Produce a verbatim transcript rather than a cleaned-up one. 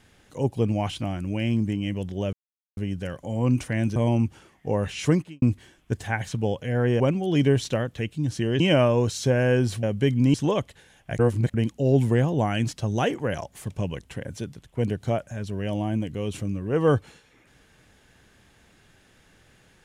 Oakland, Washtenaw, and Wayne being able to levy their own transit home or shrinking the taxable area. When will leaders start taking a serious? N E O says a big needs look at converting old rail lines to light rail for public transit. The Dequindre Cut has a rail line that goes from the river